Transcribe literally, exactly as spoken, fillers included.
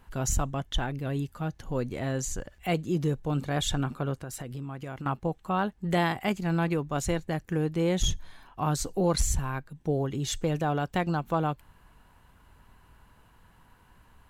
a szabadságaikat, hogy ez egy időpontra essenek a Lotaszegi Magyar Napokkal, de egyre nagyobb az érdeklődés az országból is. Például a tegnap valaki